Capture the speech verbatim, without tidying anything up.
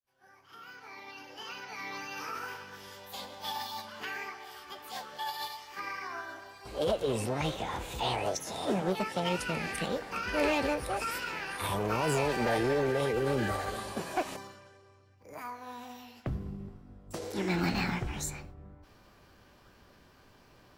It is like a fairy tale. Like a fairy tale tape? I wasn't, but you made me believe. You're my one hour person.